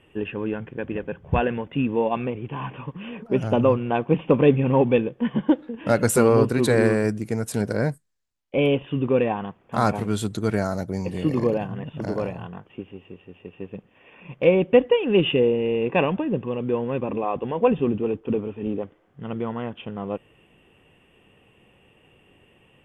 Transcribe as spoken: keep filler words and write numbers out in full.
ci voglio anche capire per quale motivo ha meritato questa Ah, donna questo premio Nobel. ah, questa Sono molto autrice è curioso. di che nazionalità è? È sudcoreana, Ah, è proprio Samran. sudcoreana, È quindi... sudcoreana, è ah, sudcoreana. Sì, sì, sì, sì, sì, sì, sì. E per te invece, cara, un po' di tempo che non abbiamo mai parlato, ma quali sono le tue letture preferite? Non abbiamo mai accennato.